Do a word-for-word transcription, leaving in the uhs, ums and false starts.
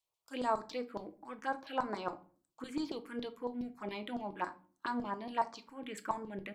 गोलाव ट्रेखौ अर्डार खालामनायाव गुजि जौखोन्दोखौ मुंख'नाय दङब्ला आं मानो लाथिख' डिसकाउन्ट मोनदों?